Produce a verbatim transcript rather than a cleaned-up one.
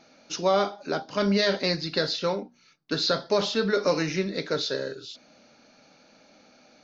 soit la première indication de sa possible origine écossaise.